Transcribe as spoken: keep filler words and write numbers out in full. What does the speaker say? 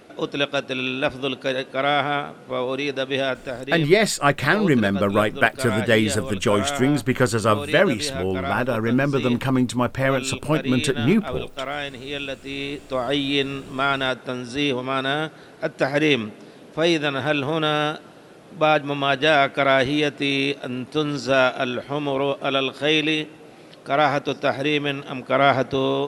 And yes, I can remember right back to the days of the joy strings, because as a very small lad I remember them coming to my parents' appointment at Newport. بعد ما جاء كراهية أن تنزى الحمر على الخيل كراهة تحريم أم كراهة